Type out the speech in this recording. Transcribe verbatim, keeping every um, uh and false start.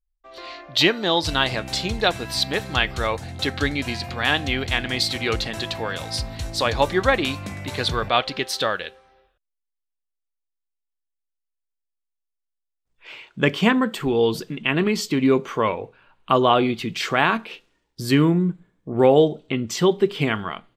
Jim Mills and I have teamed up with Smith Micro to bring you these brand new Anime Studio ten tutorials. So I hope you're ready, because we're about to get started. The camera tools in Anime Studio Pro allow you to track, zoom, roll, and tilt the camera,